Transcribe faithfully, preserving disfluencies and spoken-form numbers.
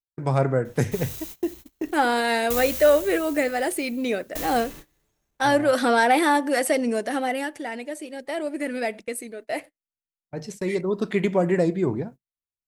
बाहर बैठते हैं। हाँ वही तो, फिर वो घर वाला सीन नहीं होता ना। और हाँ। हमारे यहाँ ऐसा नहीं होता, हमारे यहाँ खिलाने का सीन होता है और वो भी घर में बैठ के सीन होता है। अच्छा सही है, तो वो तो किटी पार्टी टाइप ही हो गया।